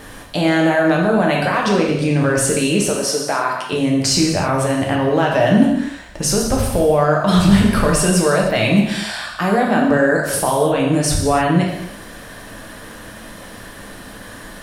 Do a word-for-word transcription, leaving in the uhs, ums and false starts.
And I remember when I graduated university, so this was back in two thousand eleven, this was before online courses were a thing, I remember following this one